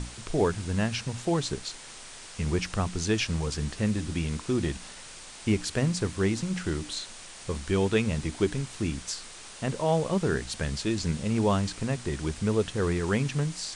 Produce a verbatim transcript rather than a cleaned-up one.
support of the national forces, in which proposition was intended to be included the expense of raising troops, of building and equipping fleets, and all other expenses in any wise connected with military arrangements